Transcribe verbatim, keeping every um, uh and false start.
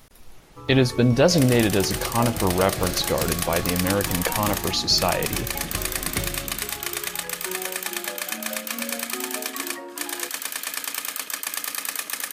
It has been designated as a conifer reference garden by the American Conifer Society.